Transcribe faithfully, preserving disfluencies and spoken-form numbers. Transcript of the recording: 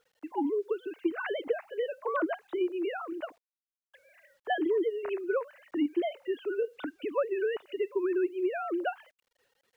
e comunque sul finale grazie alle raccomandazioni di Miranda. La linea del libro riflette sullo tutti vogliono essere come noi di Miranda